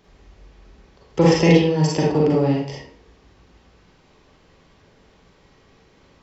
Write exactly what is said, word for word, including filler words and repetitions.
Повтори, у нас такое бывает.